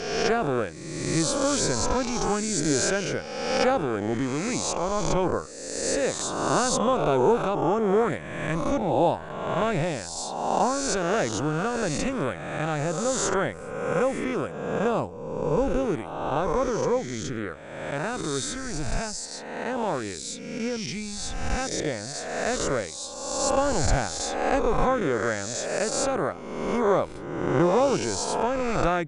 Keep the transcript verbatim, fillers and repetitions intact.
Javelin is first since twenty twenty's The Ascension. Javelin will be released on October sixth. Last month I woke up one morning and couldn't walk. My hands, arms, and legs were numb and tingling, and I had no strength, no feeling, no mobility. My brother drove me to the air, and after a series of tests, M R Is, E M Gs, P E T scans, X-rays, spinal taps, echocardiograms, et cetera, he wrote, neurologists finally diagnosed